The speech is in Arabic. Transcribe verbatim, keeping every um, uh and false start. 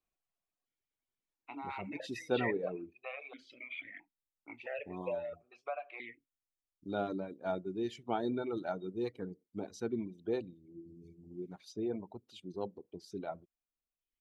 أنا ما عن حبيتش نفسي الثانوي شايفها أوي. الابتدائية الصراحة يعني، أنا مش عارف أنت آه. بالنسبة لك إيه؟ لا، لا الإعدادية شوف مع إن أنا الإعدادية كانت مأساة بالنسبة لي ونفسيًا ما كنتش مضبّط، بس الإعد